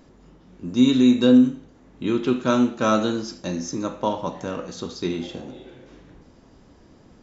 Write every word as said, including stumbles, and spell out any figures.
D'Leedon Yio Chu Kang Gardens and Singapore Hotel Association